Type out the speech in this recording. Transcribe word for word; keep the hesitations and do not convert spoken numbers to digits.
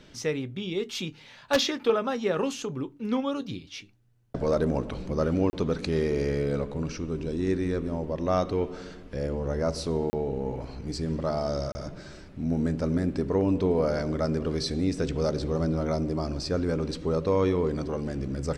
Serie B e C, ha scelto la maglia rossoblu numero dieci. Può dare molto, può dare molto perché l'ho conosciuto già ieri, abbiamo parlato, è un ragazzo, mi sembra mentalmente pronto, è un grande professionista, ci può dare sicuramente una grande mano sia a livello di spogliatoio e naturalmente in mezzo al